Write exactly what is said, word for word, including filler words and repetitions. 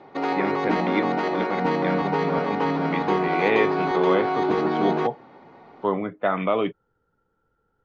habían servido, no le permitían continuar con su servicio en la iglesia y todo esto, eso se supo, fue un escándalo y